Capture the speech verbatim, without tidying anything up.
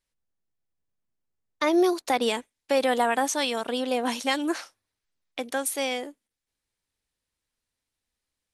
A mí me gustaría, pero la verdad soy horrible bailando. Entonces,